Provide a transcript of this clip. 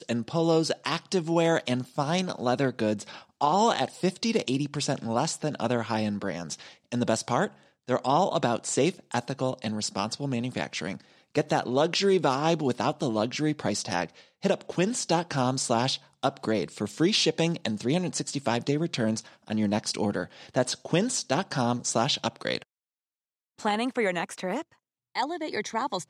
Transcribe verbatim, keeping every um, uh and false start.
and polos, activewear, and fine leather goods, all at fifty to eighty percent less than other high-end brands. And the best part? They're all about safe, ethical, and responsible manufacturing. Get that luxury vibe without the luxury price tag. Hit up quince.com slash upgrade for free shipping and three sixty-five day returns on your next order. That's quince.com slash upgrade. Planning for your next trip? Elevate your travel